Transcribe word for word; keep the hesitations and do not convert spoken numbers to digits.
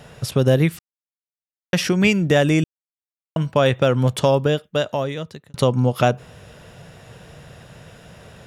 پاسداری ششمین دلیل پایپر مطابق به آیات کتاب مقدس